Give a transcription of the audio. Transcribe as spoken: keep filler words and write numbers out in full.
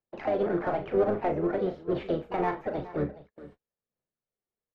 Beiträgen und Korrekturen versuche ich, mich stets danach zu richten.